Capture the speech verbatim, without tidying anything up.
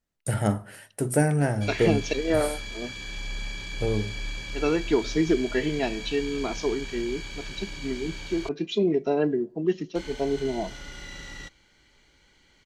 Ờ, thực ra là tiền. sẽ ờ, Ừ. người ta sẽ kiểu xây dựng một cái hình ảnh trên mạng xã hội như thế mà thực chất thì mình cũng chưa có tiếp xúc người ta nên mình không biết thực chất người ta như thế nào.